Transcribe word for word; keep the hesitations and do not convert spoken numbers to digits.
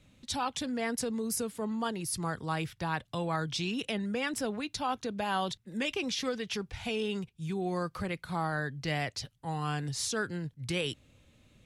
Talk to Mansa Musa from money smart life dot org. And Mansa, we talked about making sure that you're paying your credit card debt on certain date.